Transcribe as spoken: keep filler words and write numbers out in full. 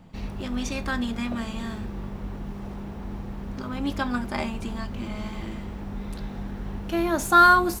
ยังไม่ใช่ตอนนี้ได้ไหมอะเราไม่มีกำลังใจจริงๆอะแกแกอย่าเศร้า